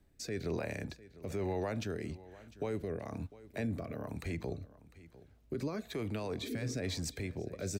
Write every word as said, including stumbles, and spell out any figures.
ceded land of the Wurundjeri, Woiwurrung and Bunurong people. We'd like to acknowledge First Nations people as the